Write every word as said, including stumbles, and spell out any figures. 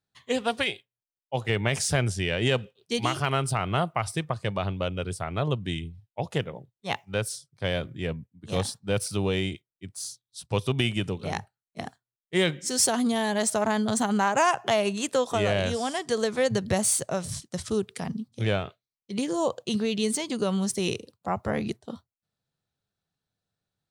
Eh tapi oke okay, make sense ya. Iya makanan sana pasti pakai bahan-bahan dari sana lebih oke okay dong. Ya. Yeah. That's kayak ya yeah, because yeah. that's the way it's supposed to be gitu kan. Yeah. Yeah. Iya. Susahnya restoran Nusantara kayak gitu kalau yes. you wanna deliver the best of the food kan. Iya. Yeah. Jadi lu ingredientsnya juga mesti proper gitu.